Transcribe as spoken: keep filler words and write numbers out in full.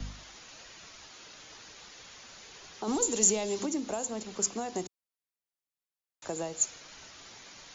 А мы с друзьями будем праздновать выпускной от начала сказать